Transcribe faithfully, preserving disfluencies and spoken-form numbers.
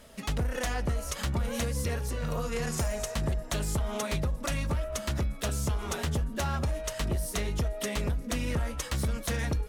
Paradise, мое сердце оверсайз. Это самый добрый вайб, это самое чудо. Если чё ты набирай, солнце